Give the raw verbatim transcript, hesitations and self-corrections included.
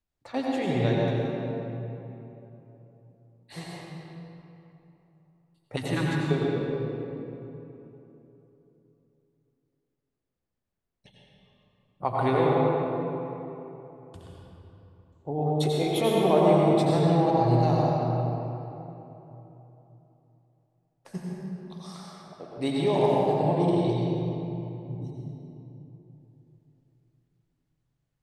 탈주 이야기. 베트남 친구. 아, 그래요? 오, 제 액션도 아니고 재난 영화가 아니다. 내기요, 허리.